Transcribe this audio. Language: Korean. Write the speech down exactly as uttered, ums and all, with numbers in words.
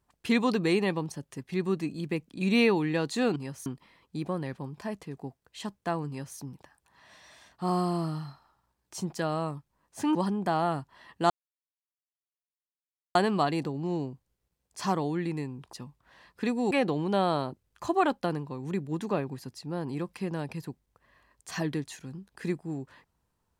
빌보드 메인 앨범 차트 빌보드 이백 일 위에 올려준 이번 앨범 타이틀곡 셧다운이었습니다. 아, 진짜 승부한다 라는 말이 너무 잘 어울리는 거죠. 그리고 이게 너무나 커버렸다는 걸 우리 모두가 알고 있었지만 이렇게나 계속 잘 될 줄은. 그리고